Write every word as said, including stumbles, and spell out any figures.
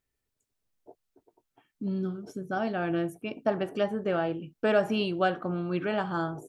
No, usted sabe, la verdad es que tal vez clases de baile, pero así igual, como muy relajadas.